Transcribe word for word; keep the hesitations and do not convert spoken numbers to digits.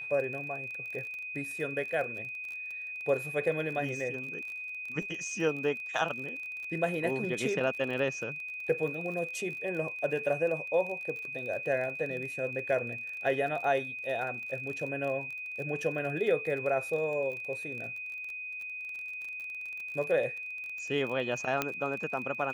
Padrinos Mágicos, que es visión de carne. Por eso fue que me lo imaginé. Visión de, visión de carne. ¿Te imaginas uh, que un yo chip quisiera tener eso? Te pongan unos chips en los, detrás de los ojos que tenga, te hagan tener visión de carne? Ahí ya no hay, eh, es mucho menos, es mucho menos lío que el brazo cocina. ¿No crees? Sí, porque ya sabes dónde, dónde te están preparando